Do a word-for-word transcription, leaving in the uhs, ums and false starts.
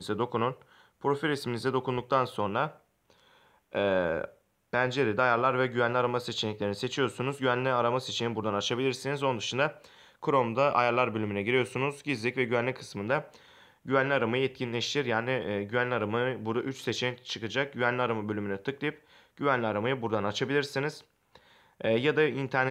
dokunun. Profil resminize dokunduktan sonra e, pencerede ayarlar ve güvenli arama seçeneklerini seçiyorsunuz. Güvenli arama seçeneğini buradan açabilirsiniz. Onun dışında Chrome'da ayarlar bölümüne giriyorsunuz. Gizlilik ve güvenlik kısmında güvenli aramayı etkinleştir. Yani e, güvenli aramayı burada üç seçenek çıkacak. Güvenli arama bölümüne tıklayıp güvenli aramayı buradan açabilirsiniz. E, ya da internet